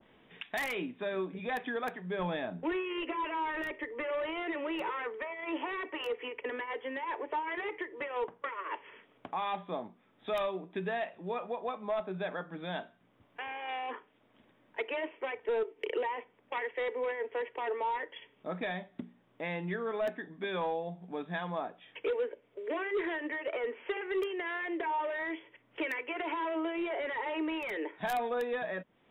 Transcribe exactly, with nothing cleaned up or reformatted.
Hey, so you got your electric bill in? We got our electric bill in, and we are very happy, if you can imagine that, with our electric bill price. Awesome. So today, what what what month does that represent? Uh, I guess like the last part of February and first part of March. Okay. And your electric bill was how much? It was one hundred seventy-nine dollars. Can I get a hallelujah and an amen? Hallelujah and